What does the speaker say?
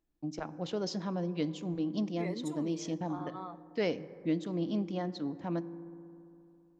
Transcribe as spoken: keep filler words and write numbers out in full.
讲，我说的是他们原住民印第安原住族的那些他们的，民啊，对，原住民印第安族他们